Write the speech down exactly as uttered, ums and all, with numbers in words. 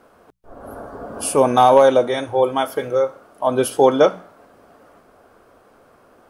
So now I'll again hold my finger on this folder